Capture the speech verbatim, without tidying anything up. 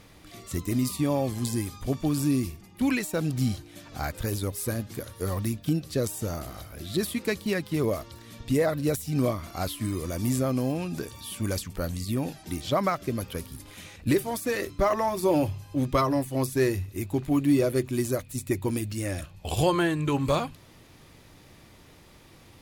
Cette émission vous est proposée tous les samedis à treize heures cinq, heure de Kinshasa. Je suis Kaki Akewa. Pierre Diassinois assure la mise en onde sous la supervision de Jean-Marc Matouaki. Les Français, parlons-en ou parlons français et coproduit avec les artistes et comédiens Romain Ndomba,